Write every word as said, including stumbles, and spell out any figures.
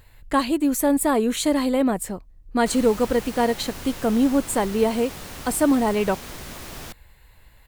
काही दिवसांचं आयुष्य राहिलंय माझं. माझी रोगप्रतिकारक शक्ती कमी होत चालली आहे असं म्हणाले डॉक्टर.